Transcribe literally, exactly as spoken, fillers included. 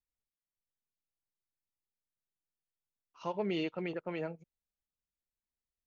เขาก็มีเขามีเขามีทั้ง